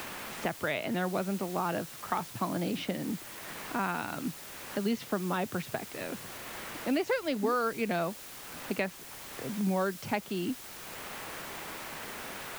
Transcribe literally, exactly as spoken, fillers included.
separate, and there wasn't a lot of cross-pollination, um, at least from my perspective. And they certainly were, you know, I guess, more techie.